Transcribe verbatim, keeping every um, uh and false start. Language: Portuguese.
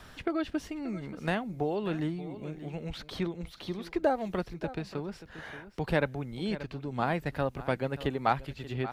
A gente pegou, tipo assim, né, um bolo ali, um, uns, quilo, uns quilos que davam pra trinta pessoas, porque era bonito e tudo mais, né, aquela propaganda, aquele marketing de redes